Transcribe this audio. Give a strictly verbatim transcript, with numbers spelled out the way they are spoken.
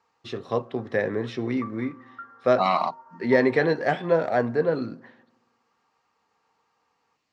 الخط وما بتعملش و، و. ف آه. يعني كانت إحنا عندنا ال